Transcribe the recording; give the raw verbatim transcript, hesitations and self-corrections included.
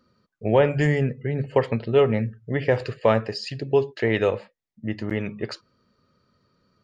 When doing reinforcement learning, we have to find a suitable trade-off between expectations